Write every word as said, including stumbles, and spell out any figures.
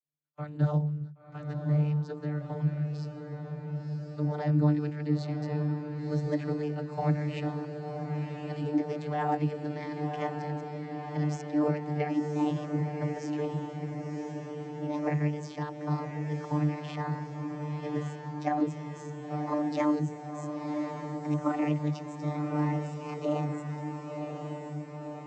are known by the names of their owners. The one I'm going to introduce you to was literally a corner shop, and the individuality of the man who kept it had obscured the very name of the street. You never heard his shop called the Corner Shop. It was Jones's, old Jones's, and the corner in which it stood was and is